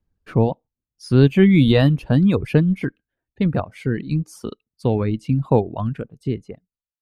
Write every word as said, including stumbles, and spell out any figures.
说此之预言诚有深志，并表示因此作为今后王者的借鉴。